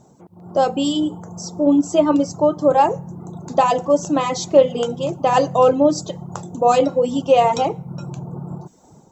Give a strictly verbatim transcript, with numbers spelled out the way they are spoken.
तो अभी स्पून से हम इसको थोड़ा दाल को स्मैश कर लेंगे। दाल ऑलमोस्ट बॉईल हो ही गया है।